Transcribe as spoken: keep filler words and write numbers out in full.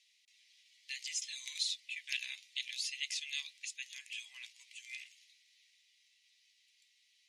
Ladislaos Kubala est le sélectionneur espagnol durant la Coupe du monde.